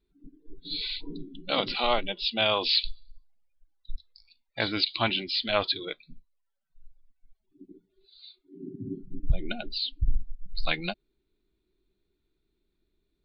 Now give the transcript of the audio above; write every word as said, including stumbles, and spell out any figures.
Oh, it's hard and it smells. It has this pungent smell to it. Like nuts. It's like nuts.